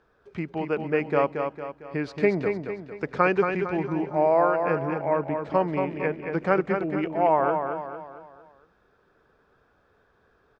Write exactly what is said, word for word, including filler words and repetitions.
people that make up his kingdom, the kind of people who are and who are becoming, and the kind of people we are